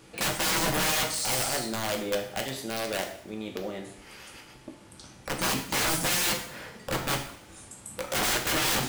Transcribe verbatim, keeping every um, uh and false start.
I have no idea. I just know that we need to win.